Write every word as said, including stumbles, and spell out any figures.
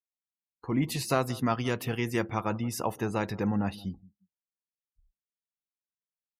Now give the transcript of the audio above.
Politisch sah sich Maria Theresia Paradis auf der Seite der Monarchie.